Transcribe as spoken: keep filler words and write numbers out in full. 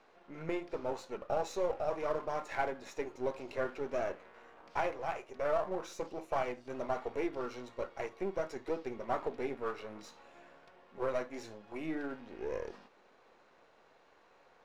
make the most of it. Also, all the Autobots had a distinct looking character that I like. They're a lot more simplified than the Michael Bay versions, but I think that's a good thing. The Michael Bay versions were like these weird, uh,